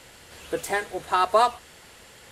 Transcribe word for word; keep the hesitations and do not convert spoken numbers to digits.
the tent will pop up,